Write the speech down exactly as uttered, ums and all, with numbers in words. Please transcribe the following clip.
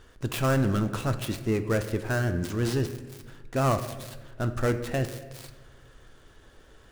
The Chinaman clutches the aggressive hands, resists, gasps, and protests.